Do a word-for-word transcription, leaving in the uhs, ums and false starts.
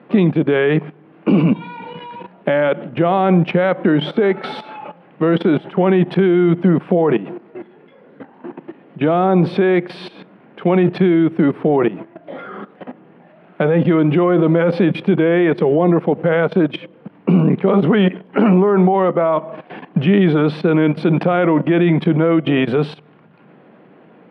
Looking today at John chapter six, verses twenty-two through forty. John six, twenty-two through forty. I think you'll enjoy the message today. It's a wonderful passage because we learn more about Jesus, and it's entitled Getting to Know Jesus.